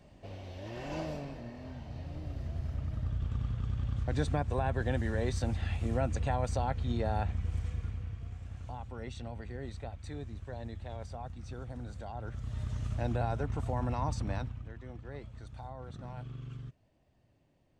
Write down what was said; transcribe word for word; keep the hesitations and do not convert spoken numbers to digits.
I just met the lad we're going to be racing. He runs a Kawasaki uh, operation over here. He's got two of these brand new Kawasaki's here, him and his daughter. And uh, they're performing awesome, man. They're doing great because power is not